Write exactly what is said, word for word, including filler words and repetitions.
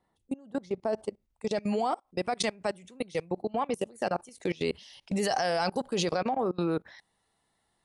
une ou deux que j'ai pas que j'aime moins, mais pas que j'aime pas du tout, mais que j'aime beaucoup moins. Mais c'est vrai que c'est un artiste que j'ai, des, euh, un groupe que j'ai vraiment euh,